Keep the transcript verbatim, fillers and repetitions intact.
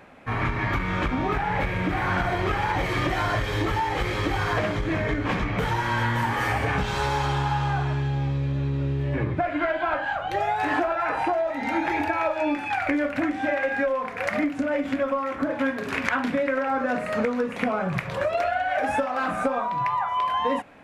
Thank you very much. Yeah. This is our last song. We've been Knowles. We appreciated your mutilation of our equipment and being around us for all this time. This is our last song. This